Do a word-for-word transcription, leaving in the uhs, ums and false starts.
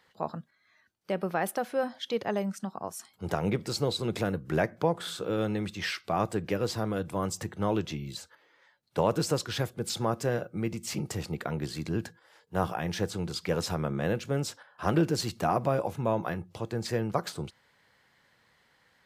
gesprochen. Der Beweis dafür steht allerdings noch aus. Und dann gibt es noch so eine kleine Blackbox, äh, nämlich die Sparte Gerresheimer Advanced Technologies. Dort ist das Geschäft mit smarter Medizintechnik angesiedelt. Nach Einschätzung des Gerresheimer Managements handelt es sich dabei offenbar um einen potenziellen Wachstums.